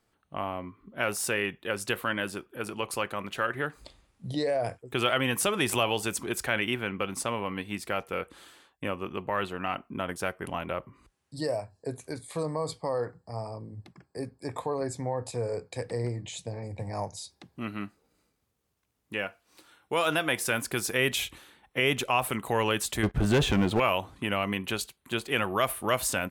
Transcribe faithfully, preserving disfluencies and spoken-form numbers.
um, as say as different as it as it looks like on the chart here? Yeah, because I mean, in some of these levels, it's it's kind of even, but in some of them, he's got the, you know, the, the bars are not not exactly lined up. Yeah, it's it, for the most part, um, it it correlates more to to age than anything else. Mm-hmm. Yeah, well, and that makes sense because age age often correlates to position as well. You know, I mean, just just in a rough rough sense.